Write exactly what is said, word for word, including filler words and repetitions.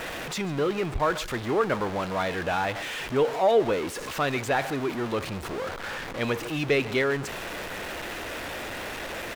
two million parts for your number one ride or die, you'll always find exactly what you're looking for. And with eBay Guarantee